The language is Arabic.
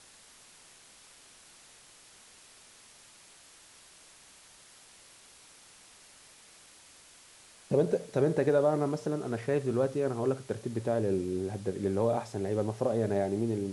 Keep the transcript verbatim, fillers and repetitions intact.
طب انت طب انت كده بقى، انا مثلا انا شايف دلوقتي، انا هقول لك الترتيب بتاعي للهداف اللي هو احسن لعيبه، انا في رايي انا يعني مين